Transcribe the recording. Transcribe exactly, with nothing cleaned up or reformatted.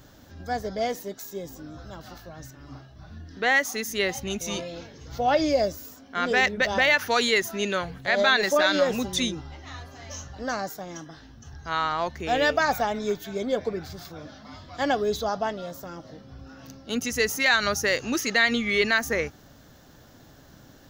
First the best six years ni na for France ama. Best six years ni ti. Four years. Ah be be four years ni no. E ba ne sa no mutui. Na asan aba. Ah okay. E ba asan ni etu ye na e ko be fufuro. E na we so aba na esan ko. Nti se si ano se musidan ni wie na se